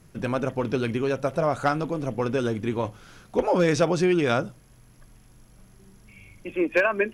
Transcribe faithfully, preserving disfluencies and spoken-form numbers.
El tema de transporte eléctrico, ya estás trabajando con transporte eléctrico. ¿Cómo ves esa posibilidad? Y sinceramente